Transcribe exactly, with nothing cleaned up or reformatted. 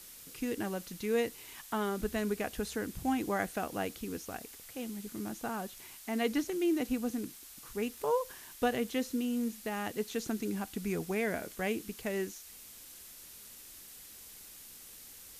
cute and I loved to do it. Uh, but then we got to a certain point where I felt like he was like, okay, I'm ready for a massage. And it doesn't mean that he wasn't grateful, but it just means that it's just something you have to be aware of, right? Because